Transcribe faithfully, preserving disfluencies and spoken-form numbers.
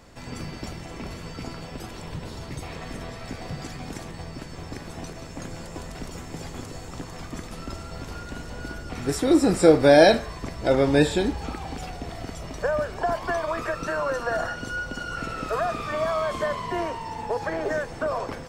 This wasn't so bad of a mission. There was nothing we could do in there. The rest of the L S S D will be here soon.